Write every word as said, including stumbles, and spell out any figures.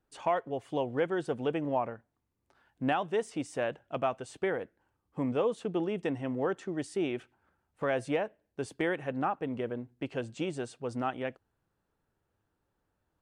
his heart will flow rivers of living water. Now this he said about the Spirit, whom those who believed in him were to receive, for as yet the Spirit had not been given, because Jesus was not yet